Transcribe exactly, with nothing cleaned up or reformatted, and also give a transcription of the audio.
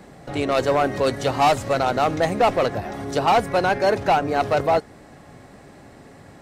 नौजवान को जहाज बनाना महंगा पड़ गया। जहाज बनाकर कामयाब परवाज